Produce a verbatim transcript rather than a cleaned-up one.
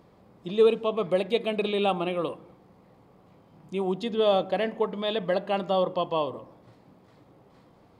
ಇಲ್ಲಿವರೆಗೆ ಪಾಪ ಬೆಳಕೆ ಕಂಡಿರಲಿಲ್ಲ ಮನೆಗಳು. ನೀವು ಉಚಿತ ಕರೆಂಟ್ ಕೊಟ್ಟ ಮೇಲೆ ಬೆಳಕು ಕಾಣ್ತಾವ್ರು ಪಾಪ ಅವರು.